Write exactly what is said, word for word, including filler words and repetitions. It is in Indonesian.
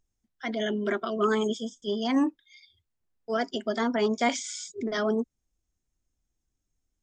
adalah beberapa uang yang disisihin buat ikutan franchise daun.